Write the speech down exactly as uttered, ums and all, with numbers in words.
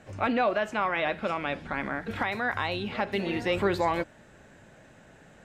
Oh no, that's not right. I put on my primer. The primer I have been using for as long as